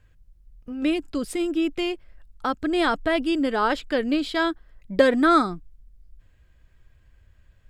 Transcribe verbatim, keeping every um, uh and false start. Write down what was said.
में तुसें गी ते अपने आपै गी निराश करने शा डरना आं।